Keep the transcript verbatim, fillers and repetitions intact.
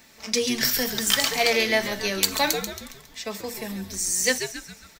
جاي نخفف بزاف على لي لافا ديالكم. شوفوا فيهم بزاف